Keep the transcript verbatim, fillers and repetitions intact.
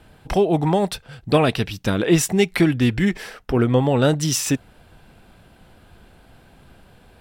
Pro augmente dans la capitale et ce n'est que le début. Pour le moment, l'indice s'est